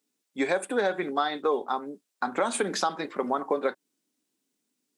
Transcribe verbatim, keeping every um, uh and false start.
you have to have in mind, though, I'm I'm transferring something from one contract